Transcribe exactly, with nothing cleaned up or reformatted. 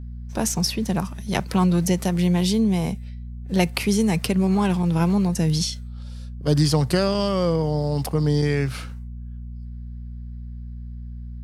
passe ensuite? Alors, il y a plein d'autres étapes, j'imagine, mais la cuisine, à quel moment elle rentre vraiment dans ta vie? Bah, disons que euh, entre mes...